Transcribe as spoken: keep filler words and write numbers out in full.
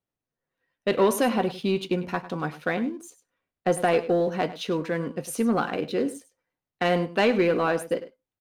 It also had a huge impact on my friends, as they all had children of similar ages, and they realised that